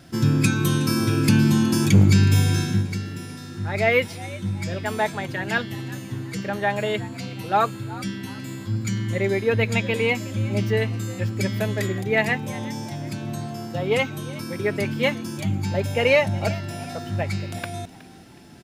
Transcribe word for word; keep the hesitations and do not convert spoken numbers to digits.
Hi guys, welcome back my channel Vikram Jangde blog. मेरी video देखने के लिए नीचे डिस्क्रिप्शन पे लिंक दिया है, जाइए वीडियो देखिए, लाइक करिए और सब्सक्राइब करिए।